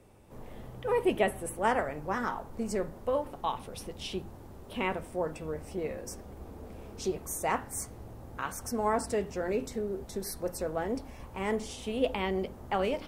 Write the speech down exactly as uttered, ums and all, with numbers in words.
Dorothy gets this letter, and wow, these are both offers that she can't afford to refuse. She accepts, asks Morris to journey to, to Switzerland, and she and Elliot